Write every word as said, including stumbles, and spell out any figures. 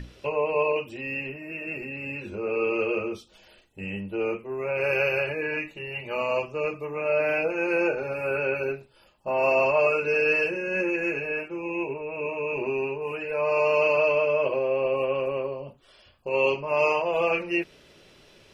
O Jesus, in the breaking of the bread, Alleluia. O magnify